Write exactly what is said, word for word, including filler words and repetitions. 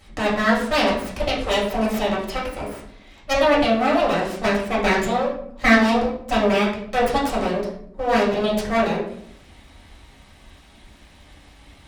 by Miles France took its place in the state of Texas, and there were more enough left for Belgium, Holland, Denmark, and Switzerland, one in each corner.